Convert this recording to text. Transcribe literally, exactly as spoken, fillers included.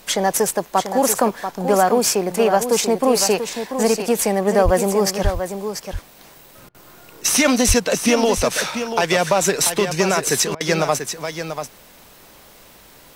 нацистов под Курском, в Беларуси, Литве и Восточной Пруссии. За репетицией наблюдал Вадим Глускер. семьдесят пилотов авиабазы сто двенадцать военного...